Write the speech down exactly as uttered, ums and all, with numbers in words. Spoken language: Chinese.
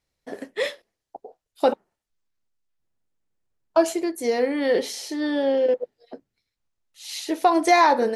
好，哦，是个节日，是是放假的